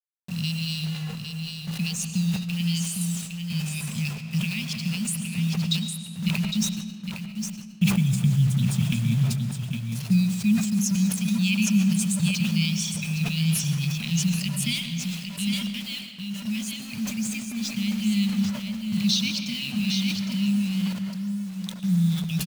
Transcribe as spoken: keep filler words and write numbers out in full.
Geschichte, Geschichte,